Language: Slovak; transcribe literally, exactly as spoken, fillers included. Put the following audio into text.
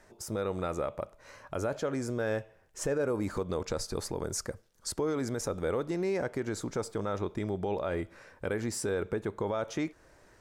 smerom na západ. A začali sme severovýchodnou časťou Slovenska. Spojili sme sa dve rodiny a keďže súčasťou nášho tímu bol aj režisér Peťo Kováčik,